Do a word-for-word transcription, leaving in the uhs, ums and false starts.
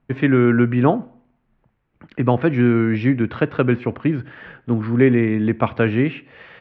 j'ai fait le, le bilan, et ben en fait, je- j'ai eu de très très belles surprises. Donc je voulais les, les partager.